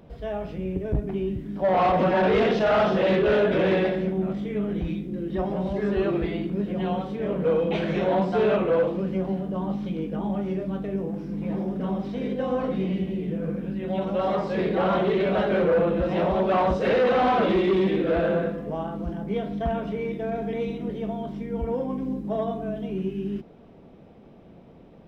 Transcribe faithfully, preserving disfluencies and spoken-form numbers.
Chargé de blé, trois navires chargés de blé, nous sur l'île, nous irons sur l'île, nous irons sur l'eau, nous irons sur l'eau, nous irons danser dans l'île matelot, nous irons danser dans l'île, nous irons danser dans l'île matelot, nous irons danser dans l'île. Trois navires chargés de blé, nous irons sur l'eau nous promener.